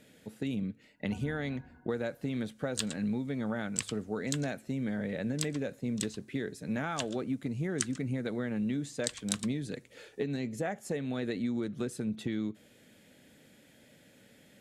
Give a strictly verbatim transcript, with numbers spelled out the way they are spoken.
theme and hearing where that theme is present and moving around and sort of we're in that theme area, and then maybe that theme disappears. And now what you can hear is you can hear that we're in a new section of music in the exact same way that you would listen to